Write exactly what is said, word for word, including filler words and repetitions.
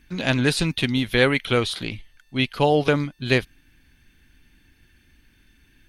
and listen to me very closely. We call them living.